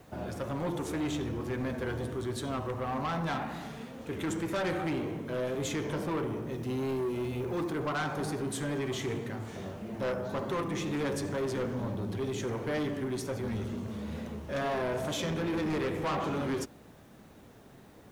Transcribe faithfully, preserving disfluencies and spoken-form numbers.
È stata molto felice di poter mettere a disposizione la Proclama Magna, perché ospitare qui eh, ricercatori di oltre quaranta istituzioni di ricerca, da quattordici diversi paesi del mondo, tredici europei più gli Stati Uniti, eh, facendoli vedere quanto l'università